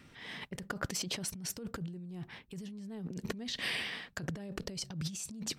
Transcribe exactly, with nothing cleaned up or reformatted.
Это как-то сейчас настолько для меня... Я даже не знаю, понимаешь, когда я пытаюсь объяснить